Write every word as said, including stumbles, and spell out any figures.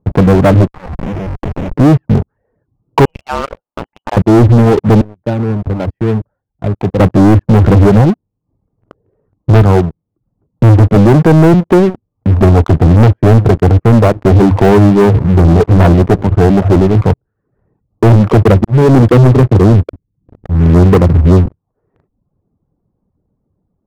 de lograr su cooperativismo. ¿Cómo el cooperativismo dominicano en relación al cooperativismo regional? Bueno, independientemente de lo que tenemos siempre que refrendar, que es el código de la ley que poseemos de nosotros, el cooperativismo dominicano es un referente a nivel de la región.